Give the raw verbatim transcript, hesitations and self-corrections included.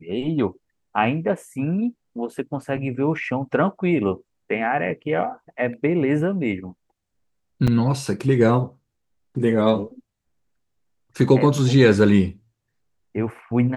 veio, ainda assim você consegue ver o chão tranquilo. Tem área que, ó, é beleza mesmo. Nossa, que legal. Legal. Ficou É, quantos dias ali? eu fui